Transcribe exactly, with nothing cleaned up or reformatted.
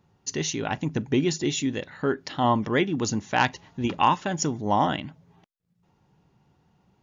issue. I think the biggest issue that hurt Tom Brady was, in fact, the offensive line.